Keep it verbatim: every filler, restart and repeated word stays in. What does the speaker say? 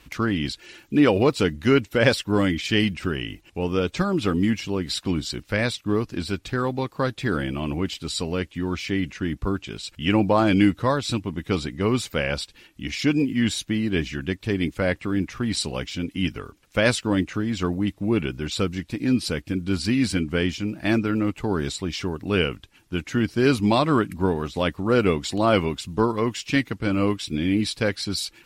trees. Neil, what's a good, fast-growing shade tree? Well, the terms are mutually exclusive. Fast growth is a terrible criterion on which to select your shade tree purchase. You don't buy a new car simply because it goes fast. You shouldn't use speed as your dictating factor in tree selection either. Fast-growing trees are weak-wooded. They're subject to insect and disease invasion, and they're notoriously short-lived. The truth is, moderate growers like red oaks, live oaks, bur oaks, chinkapin oaks, and in East Texas,